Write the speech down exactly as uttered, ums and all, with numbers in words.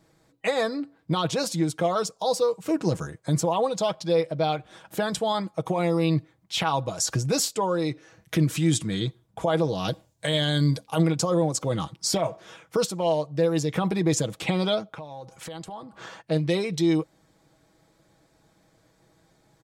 And not just used cars, also food delivery. And so I want to talk today about Fantone acquiring Chowbus, because this story confused me quite a lot. And I'm going to tell everyone what's going on. So first of all, there is a company based out of Canada called Fantone, and they do